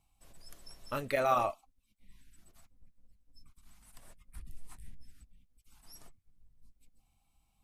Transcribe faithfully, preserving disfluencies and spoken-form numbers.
Anche là,